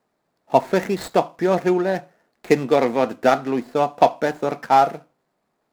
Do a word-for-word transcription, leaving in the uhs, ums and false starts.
Hoffech chi stopio rhywle cyn gorfod dadlwytho popeth o'r car?